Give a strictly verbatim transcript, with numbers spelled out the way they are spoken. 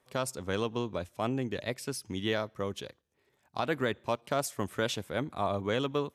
podcast available by funding the Access Media project. Other great podcasts from Fresh F M are available